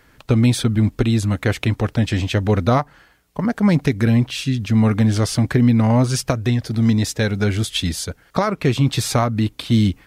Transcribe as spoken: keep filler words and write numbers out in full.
também sob um prisma que acho que é importante a gente abordar. Como é que uma integrante de uma organização criminosa está dentro do Ministério da Justiça? Claro que a gente sabe que